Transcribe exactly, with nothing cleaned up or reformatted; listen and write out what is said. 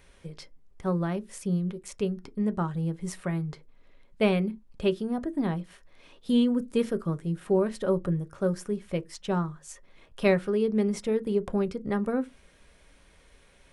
it till life seemed extinct in the body of his friend. Then, taking up a knife, he with difficulty forced open the closely fixed jaws, carefully administered the appointed number of